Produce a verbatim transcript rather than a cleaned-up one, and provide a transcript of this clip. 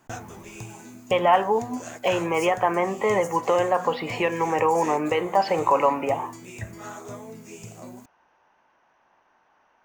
El álbum e inmediatamente debutó en la posición número uno en ventas en Colombia.